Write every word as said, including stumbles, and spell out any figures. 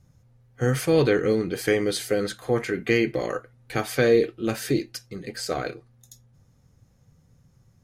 Her father owned the famous French Quarter gay bar, Café Lafite in Exile.